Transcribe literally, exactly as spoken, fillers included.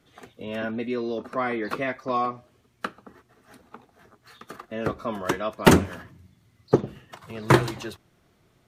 and maybe a little pry of your cat claw, and it'll come right up on there. And literally just